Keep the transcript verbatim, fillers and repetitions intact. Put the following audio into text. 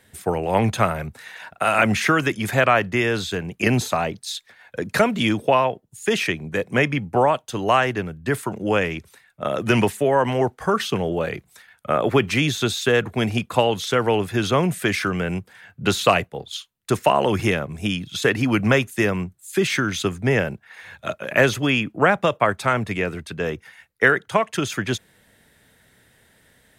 for a long time. I'm sure that you've had ideas and insights come to you while fishing that may be brought to light in a different way uh, than before, a more personal way. Uh, what Jesus said when he called several of his own fishermen disciples to follow him. He said he would make them fishers of men. Uh, as we wrap up our time together today, Eric, talk to us for just